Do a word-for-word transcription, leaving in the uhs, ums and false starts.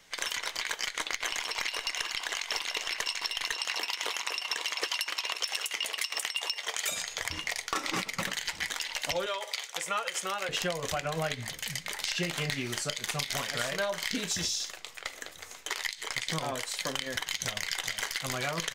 Oh no, it's not. It's not a show if I don't like shake into you at some point, right? I smell peaches. Oh, it's from here. No, okay. I'm like, I don't.